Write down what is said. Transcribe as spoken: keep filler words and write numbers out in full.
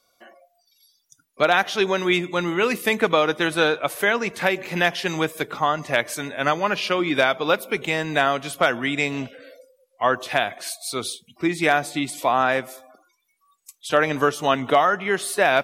But actually, when we when we really think about it, there's a, a fairly tight connection with the context, and, and I want to show you that. But let's begin now just by reading our text. So Ecclesiastes five, starting in verse one, "Guard your steps